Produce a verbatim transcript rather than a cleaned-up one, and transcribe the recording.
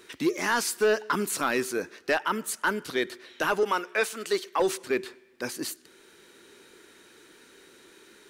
Die erste Amtsreise, der Amtsantritt, da wo man öffentlich auftritt, das ist